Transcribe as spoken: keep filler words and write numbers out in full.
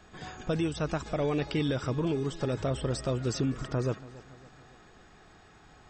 په دې وساته خبرونه کې له خبرونو وروسته له تاسو سره ستاسو د سیمې پر تازه